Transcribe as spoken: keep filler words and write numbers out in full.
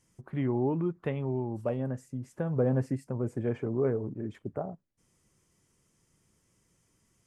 o Criolo, tem o Baiana System. Baiana System você já chegou a, a escutar?